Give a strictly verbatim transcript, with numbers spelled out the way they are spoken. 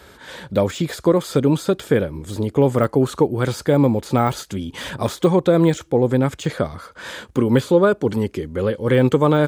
Dalších skoro sedm set firem vzniklo v rakousko-uherském mocnářství a z toho téměř polovina v Čechách. Průmyslové podniky byly orientované